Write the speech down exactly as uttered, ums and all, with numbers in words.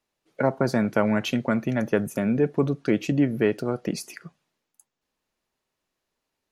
Rappresenta una cinquantina di aziende produttrici di vetro artistico.